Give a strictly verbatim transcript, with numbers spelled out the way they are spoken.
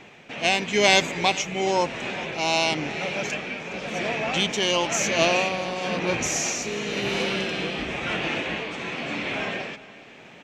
And you have much more um, details. Uh, let's see.